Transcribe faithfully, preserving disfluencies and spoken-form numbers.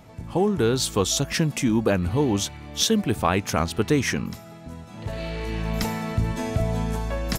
Holders for suction tube and hose simplify transportation.